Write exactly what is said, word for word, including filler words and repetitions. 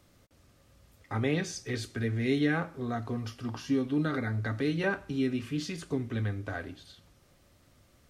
A més, es preveia la construcció d'una gran capella i edificis complementaris.